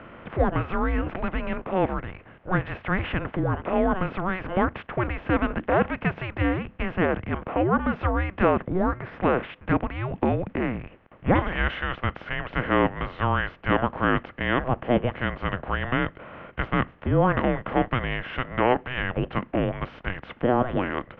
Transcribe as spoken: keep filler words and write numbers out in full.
For Missourians living in poverty, registration for Empower Missouri's March twenty-seventh Advocacy Day is at empower missouri dot org slash W O A. One of the issues that seems to have Missouri's Democrats and Republicans in agreement is that foreign-owned companies should not be able to own the state's farmland.